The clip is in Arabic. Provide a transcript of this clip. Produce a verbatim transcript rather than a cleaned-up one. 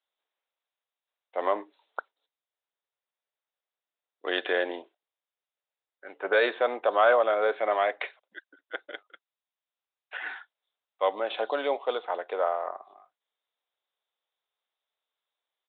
تمام. وايه تاني؟ انت دايس انت معايا ولا انا دايس انا معاك؟ طب ماشي، هيكون اليوم خلص على كده.